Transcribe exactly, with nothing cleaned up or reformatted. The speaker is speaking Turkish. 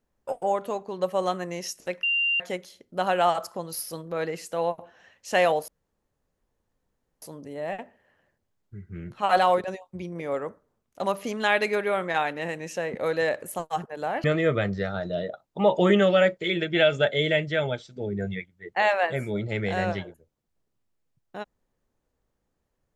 Ortaokulda falan hani işte erkek daha rahat konuşsun böyle işte o şey olsun diye. Hı hı. Hala oynanıyor mu bilmiyorum. Ama filmlerde görüyorum yani hani şey öyle sahneler. Oynanıyor bence hala ya. Ama oyun olarak değil de biraz da eğlence amaçlı da oynanıyor gibi. Evet. Hem oyun hem eğlence Evet. gibi.